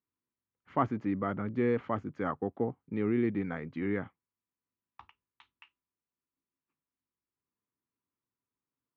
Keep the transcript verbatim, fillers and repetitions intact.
Fásitì Ìbàdàn jẹ́ fásitì àkọ́kọ́ ní orílẹ̀-èdè Nàìjíríà.